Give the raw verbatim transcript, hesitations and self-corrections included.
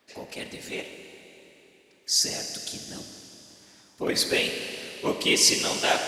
qualquer dever? Certo que não. Pois bem, o que se não dá